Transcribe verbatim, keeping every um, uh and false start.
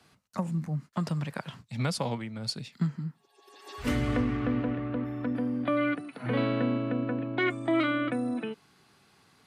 Auf dem Boden, unterm Regal. Ich messe hobbymäßig. Mhm.